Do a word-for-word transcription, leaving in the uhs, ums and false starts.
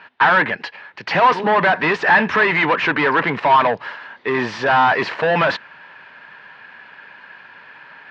arrogant. To tell us more about this and preview what should be a ripping final is uh, is former